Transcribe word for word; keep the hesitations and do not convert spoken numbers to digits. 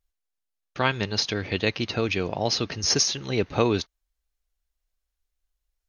Prime Minister Hideki Tojo also consistently opposed